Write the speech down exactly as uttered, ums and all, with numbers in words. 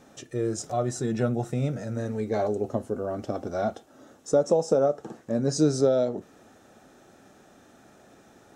which is obviously a jungle theme, and then we got a little comforter on top of that. So that's all set up, and this is uh,